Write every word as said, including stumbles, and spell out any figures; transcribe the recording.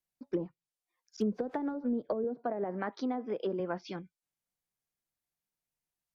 simple, sin sótanos ni hoyos para las máquinas de elevación.